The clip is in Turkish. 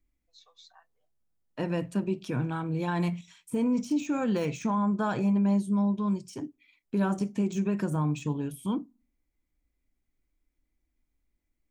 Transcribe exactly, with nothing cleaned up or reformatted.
sosyalliğe. Evet, tabii ki önemli. Yani senin için şöyle, şu anda yeni mezun olduğun için birazcık tecrübe kazanmış oluyorsun.